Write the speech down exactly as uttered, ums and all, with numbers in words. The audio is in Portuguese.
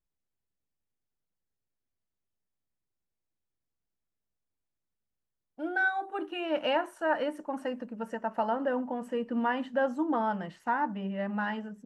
Não, porque essa, esse conceito que você está falando é um conceito mais das humanas, sabe? É mais assim,